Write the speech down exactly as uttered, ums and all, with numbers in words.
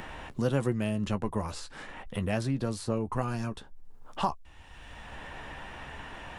Let every man jump across, and as he does so, cry out, "Hop!"